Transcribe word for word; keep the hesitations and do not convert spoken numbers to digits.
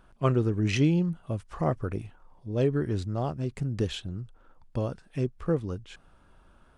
Under the regime of property, labor is not a condition, but a privilege.